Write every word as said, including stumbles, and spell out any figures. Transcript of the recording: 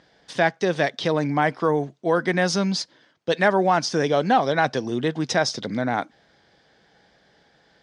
effective at killing microorganisms, but never once do they go, no, they're not diluted. We tested them. They're not.